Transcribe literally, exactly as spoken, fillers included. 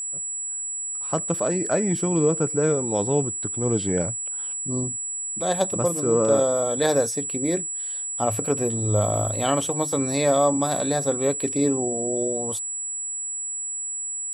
حتى في اي اي شغل دلوقتي هتلاقي معظمه بالتكنولوجي يعني. مم. ده حتى برضه بس ان انت آه، ليها تأثير كبير على فكرة ال يعني انا اشوف مثلا ان هي اه ما- ليها سلبيات كتير و